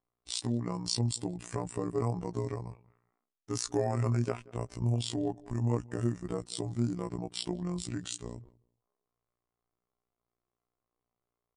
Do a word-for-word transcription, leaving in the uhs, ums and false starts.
Stolen som stod framför verandadörrarna. Det skar henne i hjärtat när hon såg på det mörka huvudet som vilade mot stolens ryggstöd.